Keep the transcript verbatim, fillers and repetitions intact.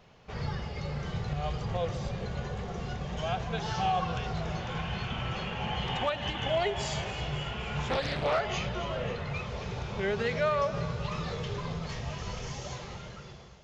That was close. Last it calmly. twenty points. Shall you watch? There they go.